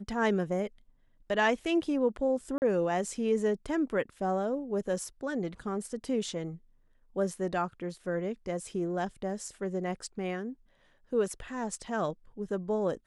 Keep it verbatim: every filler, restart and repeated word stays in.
time of it, but I think he will pull through, as he is a temperate fellow with a splendid constitution," was the doctor's verdict as he left us for the next man, who was past help with a bullet